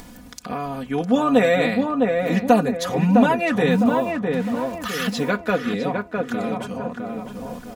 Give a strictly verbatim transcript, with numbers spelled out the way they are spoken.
아, 요번에, 아, 요번에 일단은 전망에 대해서, 전망에 대해서 다 제각각이에요. 제각각이에요. 그렇죠. 그렇죠.